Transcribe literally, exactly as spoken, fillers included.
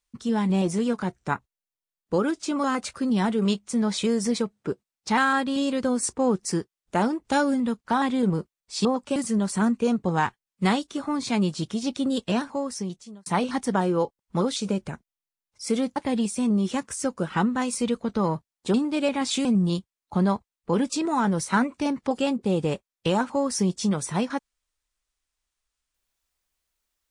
気は根強かった。ボルチモア地区にあるみっつのシューズショップ、チャーリールドスポーツ、ダウンタウンロッカールーム、シオーケルズのさん店舗は、ナイキ本社に直々にエアフォースワンの再発売を申し出た。するあたりせんにひゃくそく販売することを、ジョンデレラ主演に、この、ボルチモアのさん店舗限定で、エアフォースワンの再発